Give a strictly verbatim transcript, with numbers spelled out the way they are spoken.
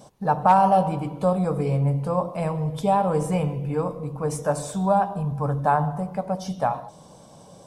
La pala di Vittorio Veneto è un chiaro esempio di questa sua importante capacità.